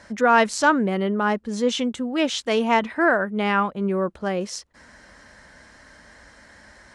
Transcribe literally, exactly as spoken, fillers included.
drive some men in my position to wish they had her now in your place.